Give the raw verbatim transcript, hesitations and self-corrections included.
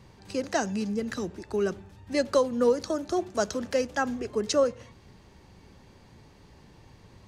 khiến cả nghìn nhân khẩu bị cô lập. Việc cầu nối thôn Thúc và thôn Cây Tăm bị cuốn trôi